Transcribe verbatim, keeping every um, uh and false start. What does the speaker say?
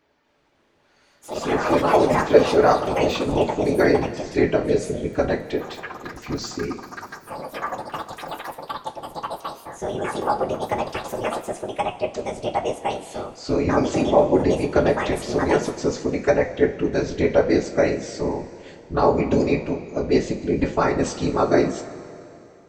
So now flash your application locally while database will be connected. If you see. So you will see MongoDB connected. So we are successfully connected to this database, guys. So, so you will see MongoDB connected. So we are successfully connected to this database, guys. So now we do need to uh, basically define a schema, guys.